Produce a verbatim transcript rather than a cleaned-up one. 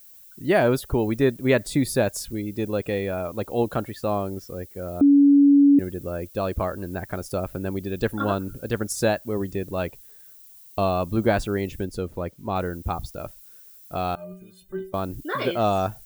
Yeah, it was cool. We did. We had two sets. We did like a uh, like old country songs, like uh, you know, we did like Dolly Parton and that kind of stuff, and then we did a different uh-huh. one, a different set where we did like uh, bluegrass arrangements of like modern pop stuff, uh, which was pretty fun. Nice. Uh,